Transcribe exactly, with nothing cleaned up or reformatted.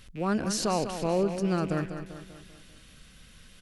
One assault followed another.